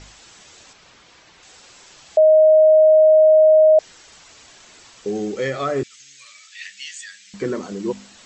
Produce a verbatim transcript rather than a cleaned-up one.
و إيه آي حديث يعني بيتكلم عن الوقت